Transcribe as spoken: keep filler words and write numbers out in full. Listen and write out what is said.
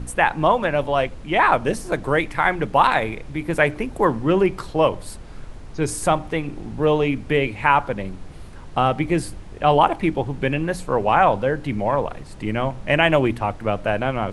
it's that moment of like, yeah, this is a great time to buy because I think we're really close to something really big happening. Uh, because a lot of people who've been in this for a while, they're demoralized, you know? And I know we talked about that, and I'm not